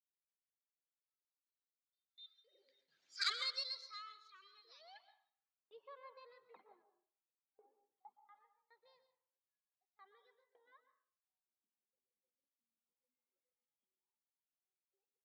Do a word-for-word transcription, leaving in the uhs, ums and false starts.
সামনে দিলে সামনে যায়, পিছনে দিলে পিছনে। সামনে গেলে না